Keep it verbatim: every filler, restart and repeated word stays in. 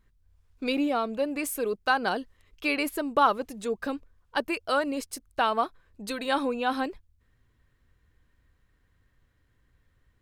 ਮੇਰੀ ਆਮਦਨ ਦੇ ਸਰੋਤਾਂ ਨਾਲ ਕਿਹੜੇ ਸੰਭਾਵਿਤ ਜੋਖ਼ਮ ਅਤੇ ਅਨਿਸ਼ਚਿਤਤਾਵਾਂ ਜੁੜੀਆਂ ਹੋਈਆਂ ਹਨ?